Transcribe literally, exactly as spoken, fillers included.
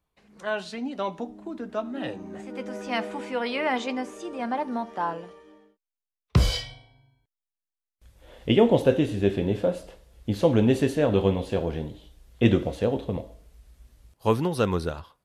Un génie dans beaucoup de domaines. C'était aussi un fou furieux, un génocide et un malade mental. Ayant constaté ces effets néfastes, il semble nécessaire de renoncer au génie et de penser autrement. Revenons à Mozart.